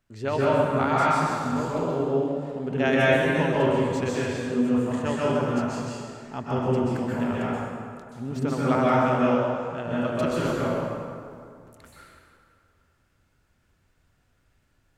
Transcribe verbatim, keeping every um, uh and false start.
Zelf basis een motorrol van bedrijven en politieke succes van geldorganisaties aan politieke kandidaten. Je moest dan ook later wel uh, wat terugkomen.